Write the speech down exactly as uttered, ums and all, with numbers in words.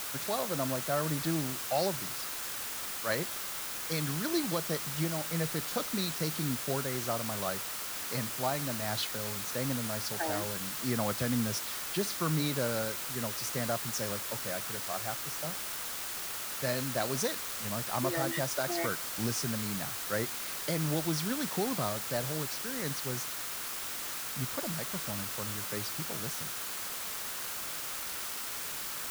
for twelve, and I'm like, I already do all of these, right? And really what that, you know, and if it took me taking four days out of my life and flying to Nashville and staying in a nice hotel right. and, you know, attending this, just for me to, you know, to stand up and say like, okay, I could have taught half the stuff, then that was it. You know, like I'm a yeah, podcast expert, right. listen to me now, right? And what was really cool about that whole experience was you put a microphone in front of your face, people listen.